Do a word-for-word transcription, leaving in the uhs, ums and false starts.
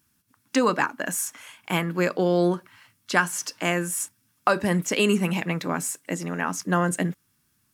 do about this. And we're all just as open to anything happening to us as anyone else. No one's in